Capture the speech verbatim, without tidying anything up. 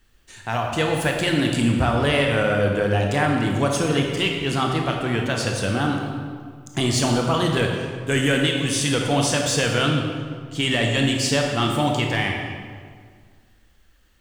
Alors, Piero Fakin qui nous parlait euh, de la gamme des voitures électriques présentées par Toyota cette semaine. Ainsi, on a parlé de, de Ioniq aussi, le Concept sept, qui est la Ioniq sept, dans le fond, qui est un,